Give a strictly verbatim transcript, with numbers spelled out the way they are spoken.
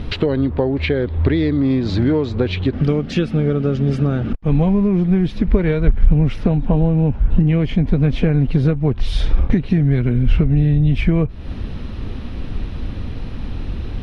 Что они получают премии, звездочки? Да вот, честно говоря, даже не знаю. По-моему, нужно навести порядок, потому что там, по-моему, не очень-то начальники заботятся. Какие меры? Чтобы ничего